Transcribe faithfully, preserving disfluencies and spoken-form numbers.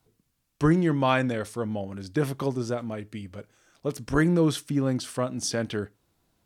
bring your mind there for a moment, as difficult as that might be. But let's bring those feelings front and center